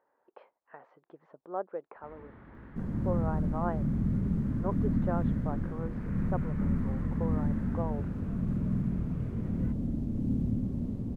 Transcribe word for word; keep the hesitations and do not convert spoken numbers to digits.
acid gives a blood-red colour with chloride of iron, not discharged by corrosive sublimate or chloride of gold.